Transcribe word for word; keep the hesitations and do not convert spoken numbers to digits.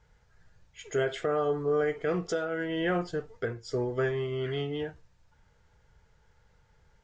Stretch from Lake Ontario to Pennsylvania.